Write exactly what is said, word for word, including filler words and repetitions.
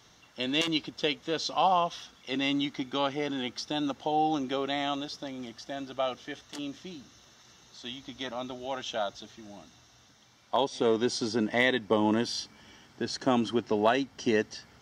And then you could take this off, and then you could go ahead and extend the pole and go down. This thing extends about fifteen feet. So you could get underwater shots if you want. Also, this is an added bonus. This comes with the light kit.